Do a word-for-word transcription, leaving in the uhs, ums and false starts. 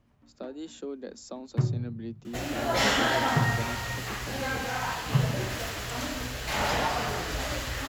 Studies show that sound sustainability can